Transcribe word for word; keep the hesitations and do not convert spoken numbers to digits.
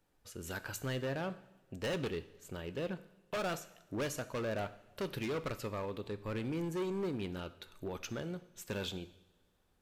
Zacka Snydera, Debry Snyder oraz Wesa Collera. To trio pracowało do tej pory między innymi nad Watchmen, Strażnicy